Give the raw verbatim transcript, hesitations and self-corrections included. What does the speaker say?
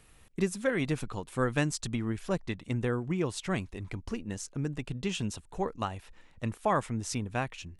It is very difficult for events to be reflected in their real strength and completeness amid the conditions of court life and far from the scene of action.